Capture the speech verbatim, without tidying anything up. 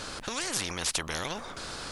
Who is he, Mister Barrel?